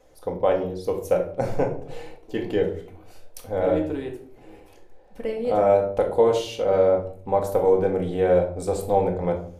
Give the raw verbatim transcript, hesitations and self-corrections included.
з компанії SoftSet. Тільки... Привіт-привіт. Привіт. Також Макс та Володимир є засновниками